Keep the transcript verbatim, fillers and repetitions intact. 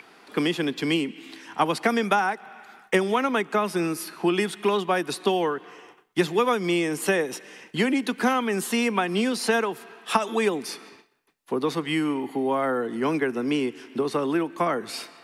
commissioned to me. I was coming back, and one of my cousins who lives close by the store just waved at me and says, you need to come and see my new set of Hot Wheels. For those of you who are younger than me, those are little cars.